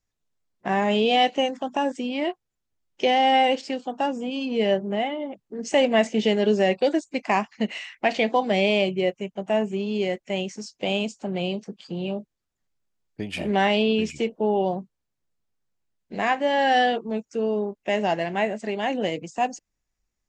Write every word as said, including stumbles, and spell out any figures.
Aí é tem fantasia, que é estilo fantasia, né? Não sei mais que gêneros é, que eu vou explicar. Mas tem comédia, tem fantasia, tem suspense também, um pouquinho. Entendi, Mas, entendi. tipo, nada muito pesado, era mais, seria mais leve, sabe?